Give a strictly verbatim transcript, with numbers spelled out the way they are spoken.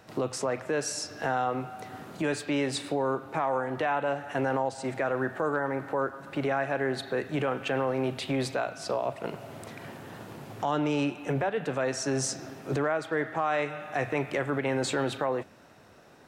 looks like this. Um, U S B is for power and data, and then also you've got a reprogramming port with P D I headers, but you don't generally need to use that so often. On the embedded devices, the Raspberry Pi, I think everybody in this room is probably